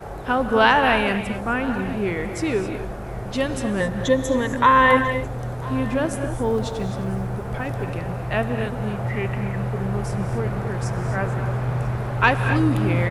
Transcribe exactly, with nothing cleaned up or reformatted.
How glad I am to find you here, too. Gentlemen, gentlemen, I... He addressed the Polish gentleman with the pipe again, evidently taking him for the most important person present. I flew here